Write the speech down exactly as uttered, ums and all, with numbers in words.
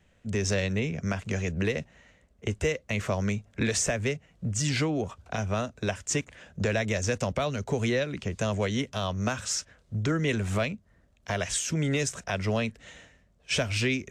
des aînés, Marguerite Blais, était informée, le savait dix jours avant l'article de la Gazette. On parle d'un courriel qui a été envoyé en mars deux mille vingt à la sous-ministre adjointe chargée